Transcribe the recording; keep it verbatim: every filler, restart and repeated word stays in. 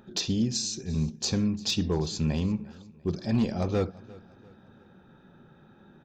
T's in Tim Tebow's name with any other